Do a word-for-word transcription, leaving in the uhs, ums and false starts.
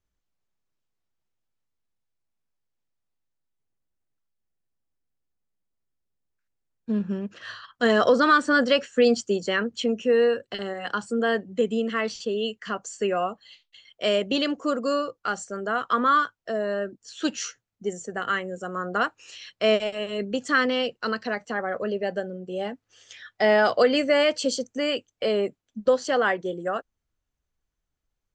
Hı hı. Eee, o zaman sana direkt Fringe diyeceğim. Çünkü, eee, aslında dediğin her şeyi kapsıyor. Eee, bilim kurgu aslında ama, eee, suç dizisi de aynı zamanda. Eee, bir tane ana karakter var, Olivia Dunham diye. Eee, Olivia'ya çeşitli, eee, dosyalar geliyor.